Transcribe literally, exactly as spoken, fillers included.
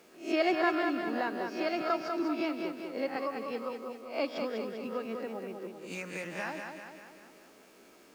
Si él está manipulando, si él está obstruyendo, él está cometiendo hechos delictivos en este momento. Y en verdad,